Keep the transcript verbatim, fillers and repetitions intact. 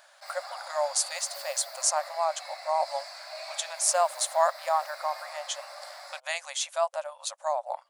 The crippled girl was face to face with a psychological problem, which in itself was far beyond her comprehension, but vaguely she felt that it was a problem.